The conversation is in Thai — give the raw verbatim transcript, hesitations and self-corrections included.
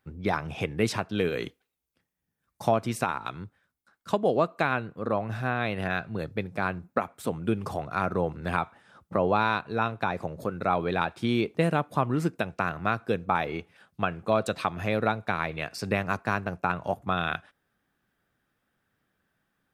อย่างเห็นได้ชัดเลยข้อที่สามเขาบอกว่าการร้องไห้นะฮะเหมือนเป็นการปรับสมดุลของอารมณ์นะครับเพราะว่าร่างกายของคนเราเวลาที่ได้รับความรู้สึกต่างๆมากเกินไปมันก็จะทำให้ร่างกายเนี่ยแสดงอาการต่างๆออกมา